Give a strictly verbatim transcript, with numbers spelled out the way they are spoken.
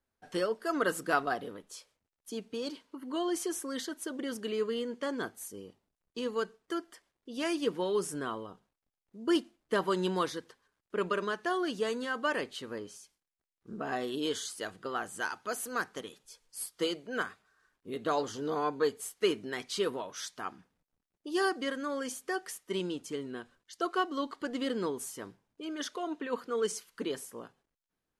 Телком разговаривать. Теперь в голосе слышатся брюзгливые интонации. И вот тут я его узнала. «Быть того не может», — пробормотала я, не оборачиваясь. «Боишься в глаза посмотреть? Стыдно? И должно быть стыдно, чего уж там». Я обернулась так стремительно, что каблук подвернулся, и мешком плюхнулась в кресло.